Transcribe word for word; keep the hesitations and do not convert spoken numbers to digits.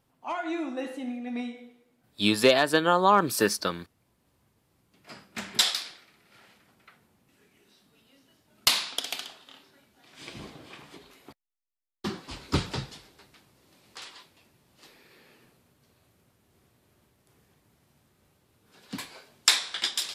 Are you listening to me? Use it as an alarm system.